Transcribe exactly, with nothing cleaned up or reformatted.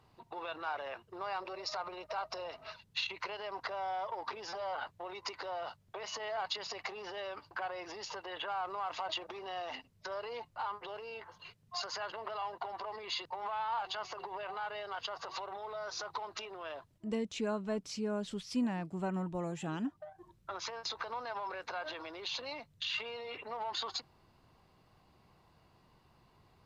guvernare. Noi am dorit stabilitate și credem că o criză politică peste aceste crize care există deja nu ar face bine țării. Am dorit să se ajungă la un compromis și cumva această guvernare în această formulă să continue. Deci veți susține guvernul Bolojan? În sensul că nu ne vom retrage miniștrii și nu vom susține